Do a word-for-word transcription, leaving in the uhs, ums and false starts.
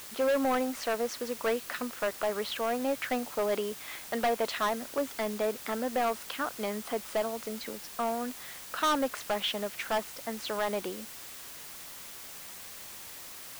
Your morning service was a great comfort by restoring their tranquility, and by the time it was ended, Amabel's countenance had settled into its own calm expression of trust and serenity.